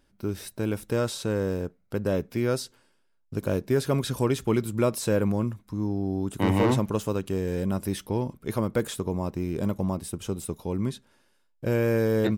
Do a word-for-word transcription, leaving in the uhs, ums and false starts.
της τελευταίας ε, πενταετίας, δεκαετίας. Είχαμε ξεχωρίσει πολύ τους Blood Sermon που κυκλοφόρησαν mm-hmm. πρόσφατα και ένα δίσκο. Είχαμε παίξει το κομμάτι, ένα κομμάτι στο επεισόδιο της Στοκχόλμης. Ε,